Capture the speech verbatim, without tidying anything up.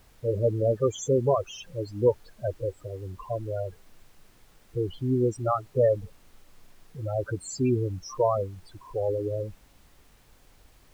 They had never so much as looked at their fallen comrade, for he was not dead, and I could see him trying to crawl away.